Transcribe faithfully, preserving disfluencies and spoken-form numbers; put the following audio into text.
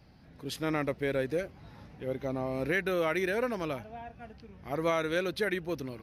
కృష్ణ అంట పేరు. అయితే ఎవరికైనా రేటు అడిగిరు ఎవరన్నా మళ్ళీ అరవై ఆరు వేలు వచ్చి అడిగిపోతున్నారు.